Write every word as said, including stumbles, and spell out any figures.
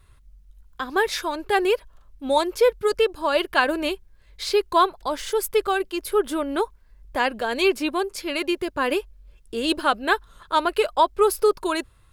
আমার সন্তানের মঞ্চের প্রতি ভয়ের কারণে সে কম অস্বস্তিকর কিছুর জন্য তার গানের জীবন ছেড়ে দিতে পারে এই ভাবনা আমাকে অপ্রস্তুত করে